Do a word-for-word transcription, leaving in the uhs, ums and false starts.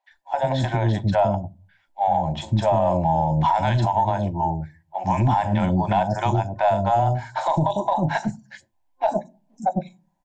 화장실을 진짜 어 진짜 뭐 반을 접어가지고 문 반 열고 나 들어갔다가